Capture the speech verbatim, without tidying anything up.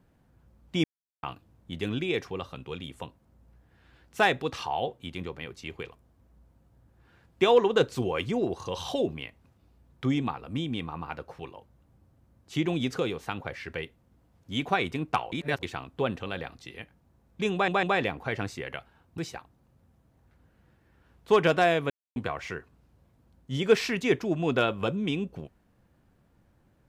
地面上已经裂出了很多裂缝，再不逃已经就没有机会了。碉楼的左右和后面堆满了密密麻麻的骷髅，其中一侧有三块石碑，一块已经倒在地上断成了两截，另外外外两块上写着“不想”。作者在文中表示，一个世界注目的文明古